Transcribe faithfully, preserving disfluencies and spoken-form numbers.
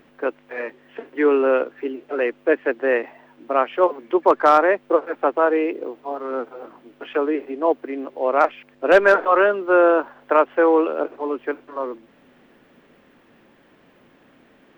către sediul filialei P S D Brașov, după care protestatarii vor bășălui din nou prin oraș, rememorând traseul revoluționarilor